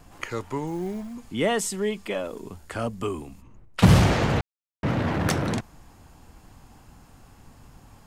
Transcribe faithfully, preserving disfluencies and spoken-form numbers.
Kaboom? Yes, Rico. Kaboom.